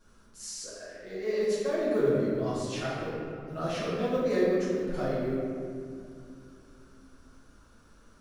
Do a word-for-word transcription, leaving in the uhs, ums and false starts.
It's, uh, it's very good of you, Master Chaplain, and I shall never be able to repay you.